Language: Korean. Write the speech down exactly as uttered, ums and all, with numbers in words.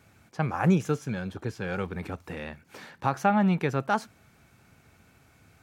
참 많이 있었으면 좋겠어요. 여러분의 곁에. 박상아님께서 따수